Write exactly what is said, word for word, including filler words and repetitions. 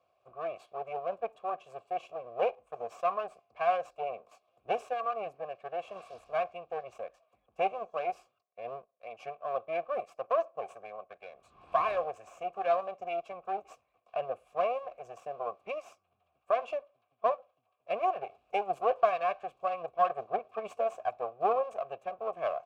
Greece, where the Olympic torch is officially lit for this summer's Paris Games. This ceremony has been a tradition since nineteen thirty-six, taking place in ancient Olympia, Greece, the birthplace of the Olympic Games. Fire was a sacred element to the ancient Greeks, and the flame is a symbol of peace, friendship, hope, and unity. It was lit by an actress playing the part of a Greek priestess at the ruins of the Temple of Hera.